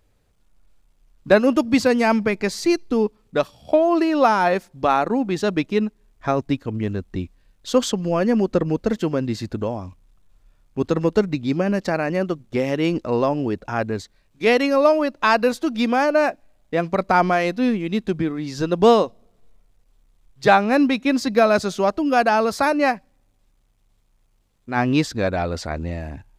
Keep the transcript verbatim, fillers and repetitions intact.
Dan untuk bisa nyampe ke situ, the holy life baru bisa bikin healthy community. So semuanya muter-muter cuma di situ doang. Muter-muter di gimana caranya untuk getting along with others. Getting along with others tuh gimana? Yang pertama itu you need to be reasonable. Jangan bikin segala sesuatu gak ada alasannya. Nangis gak ada alasannya.